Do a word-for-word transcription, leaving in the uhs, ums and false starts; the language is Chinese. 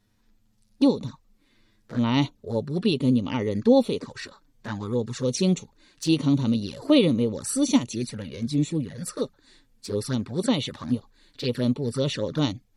又道：本来我不必跟你们二人多费口舌，但我若不说清楚，嵇康他们也会认为我私下截取了袁军书原册，就算不再是朋友，这份不择手段